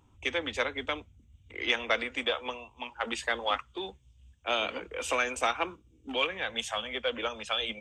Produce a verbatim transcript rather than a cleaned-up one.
kita bicara kita yang tadi tidak meng- menghabiskan waktu, uh, hmm. selain saham, boleh nggak misalnya kita bilang misalnya